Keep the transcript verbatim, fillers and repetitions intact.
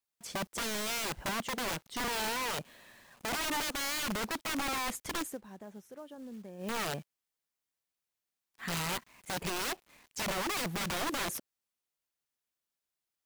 진짜 병주가 약주네. 우리 엄마가 누구 때문에 스트레스 받아서 쓰러졌는데. 好，再睇，就我哋會到嘅